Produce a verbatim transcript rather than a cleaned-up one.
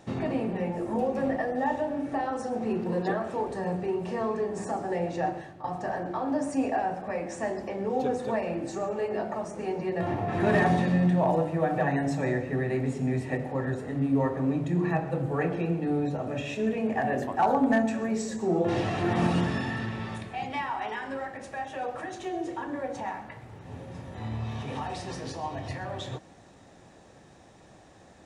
Good evening. More than eleven thousand people are now thought to have been killed in southern Asia after an undersea earthquake sent enormous waves rolling across the Indian Ocean. Good afternoon to all of you. I'm Diane Sawyer here at A B C News headquarters in New York, and we do have the breaking news of a shooting at an elementary school. And now, an on the record special, Christians under attack. The ISIS Islamic terrorist